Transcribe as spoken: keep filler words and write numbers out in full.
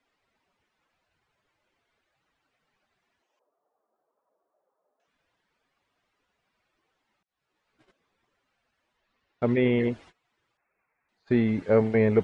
I mean, see, I mean, the